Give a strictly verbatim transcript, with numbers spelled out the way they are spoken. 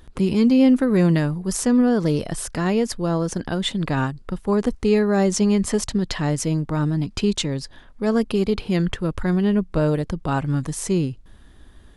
The Indian Varuna was similarly a sky as well as an ocean god before the theorizing and systematizing Brahmanic teachers relegated him to a permanent abode at the bottom of the sea.